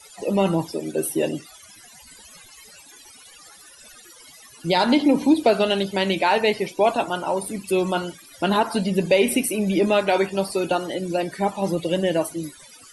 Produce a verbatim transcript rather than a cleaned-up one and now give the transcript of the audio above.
Immer noch so ein bisschen. Ja, nicht nur Fußball, sondern ich meine, egal welche Sportart man ausübt, so man man hat so diese Basics irgendwie immer, glaube ich, noch so dann in seinem Körper so drinne, dass ein